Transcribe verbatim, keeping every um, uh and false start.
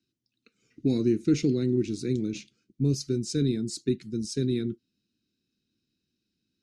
While the official language is English, most Vincentians speak Vincentian.